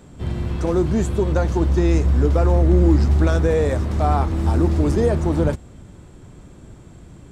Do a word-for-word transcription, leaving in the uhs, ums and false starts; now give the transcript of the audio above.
Quand le bus tourne d'un côté, le ballon rouge plein d'air part à l'opposé à cause de la